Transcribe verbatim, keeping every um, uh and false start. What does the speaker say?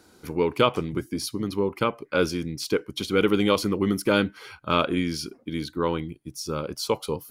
for World Cup, and with this Women's World Cup, as in step with just about everything else in the women's game, uh, it is it is growing its uh, its socks off.